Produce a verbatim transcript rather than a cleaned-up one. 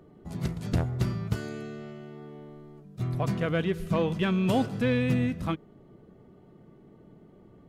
Trois cavaliers fort bien montés, tranquilles.